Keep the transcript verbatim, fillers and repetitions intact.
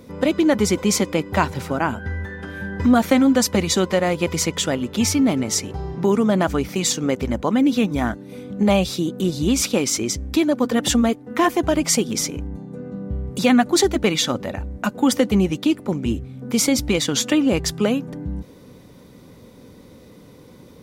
πρέπει να τη ζητήσετε κάθε φορά? Μαθαίνοντας περισσότερα για τη σεξουαλική συνένεση, μπορούμε να βοηθήσουμε την επόμενη γενιά να έχει υγιείς σχέσεις και να αποτρέψουμε κάθε παρεξήγηση. Για να ακούσετε περισσότερα, ακούστε την ειδική εκπομπή της ες μπι ες Australia Explained